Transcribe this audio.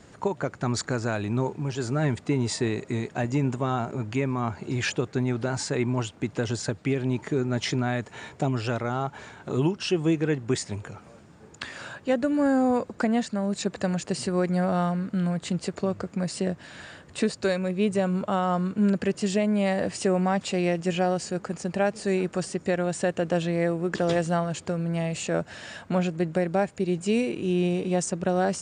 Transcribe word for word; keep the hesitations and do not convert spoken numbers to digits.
Как там сказали, но мы же знаем в теннисе один-два гема и что-то не удастся, и может быть даже соперник начинает, там жара. Лучше выиграть быстренько. Я думаю, конечно, лучше, потому что сегодня ну, очень тепло, как мы все чувствуем и видим. На протяжении всего матча я держала свою концентрацию, и после первого сета даже я его выиграла. Я знала, что у меня еще может быть борьба впереди, и я собралась